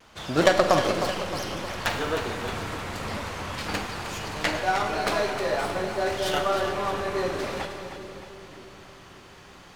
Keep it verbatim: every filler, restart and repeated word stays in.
দুটা তো কমপ্লিট।